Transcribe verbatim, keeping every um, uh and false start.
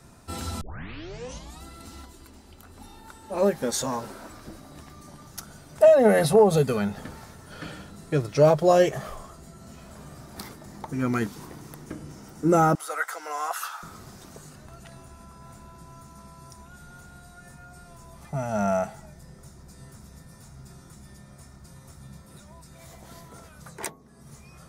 I like that song. Anyways, what was I doing? Got the drop light. I got my knobs that are coming off. Uh,